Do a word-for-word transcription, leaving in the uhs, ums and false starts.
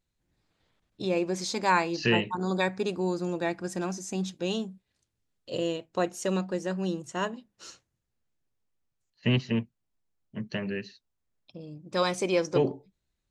E aí você chegar e vai Sim. estar num lugar perigoso, um lugar que você não se sente bem, é, pode ser uma coisa ruim, sabe? Sim, sim. Entendo isso. É, então, esses seriam os Pô, documentos.